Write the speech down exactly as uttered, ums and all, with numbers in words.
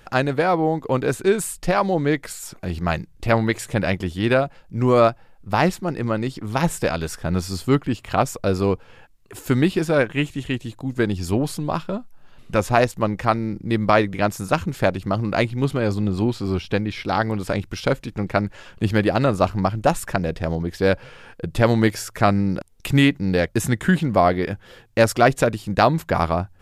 eine Werbung und es ist Thermomix. Ich meine, Thermomix kennt eigentlich jeder, nur weiß man immer nicht, was der alles kann. Das ist wirklich krass. Also für mich ist er richtig, richtig gut, wenn ich Soßen mache. Das heißt, man kann nebenbei die ganzen Sachen fertig machen und eigentlich muss man ja so eine Soße so ständig schlagen und ist eigentlich beschäftigt und kann nicht mehr die anderen Sachen machen. Das kann der Thermomix. Der Thermomix kann kneten, der ist eine Küchenwaage. Er ist gleichzeitig ein Dampfgarer.